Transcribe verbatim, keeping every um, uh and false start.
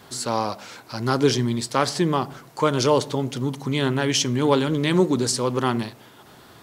sa nadležnim ministarstvima, koja nažalost u ovom trenutku nije na najvišem nivou, ali oni ne mogu da se odbrane